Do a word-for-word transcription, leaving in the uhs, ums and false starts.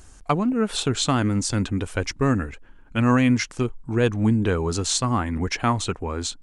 I wonder if Sir Simon sent him to fetch Bernard, and arranged the Red Window as a sign which house it was.